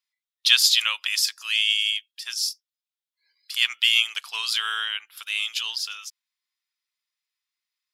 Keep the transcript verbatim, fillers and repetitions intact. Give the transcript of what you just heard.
just, you know, basically his him being the closer and for the Angels is